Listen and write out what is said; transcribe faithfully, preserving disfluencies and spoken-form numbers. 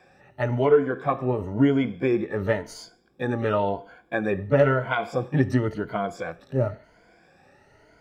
And what are your couple of really big events in the middle? And they better have something to do with your concept. Yeah.